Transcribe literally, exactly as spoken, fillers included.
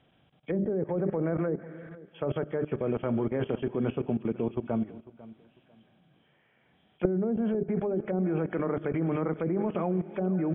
Gente dejó de ponerle salsa ketchup a las hamburguesas y con eso completó su cambio. Pero no es ese tipo de cambios al que nos referimos, nos referimos a un cambio,